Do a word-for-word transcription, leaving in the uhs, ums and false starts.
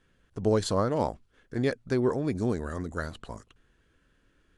The boy saw it all, and yet they were only going round the grass plot.